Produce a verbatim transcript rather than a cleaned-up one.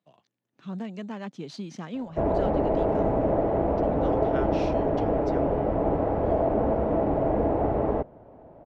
好，那你跟大家解释一下，因为我还不知道这个地方。中岛它是长江